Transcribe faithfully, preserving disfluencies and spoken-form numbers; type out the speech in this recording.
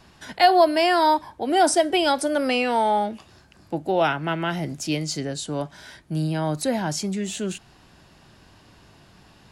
哎，我没有，我没有生病哦，真的没有哦。不过啊，妈妈很坚持的说，你哦最好先去宿舍。